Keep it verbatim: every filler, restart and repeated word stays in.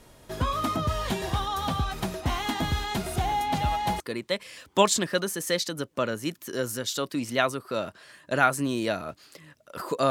Почнаха да се сещат за Паразит, защото излязоха разни а, а,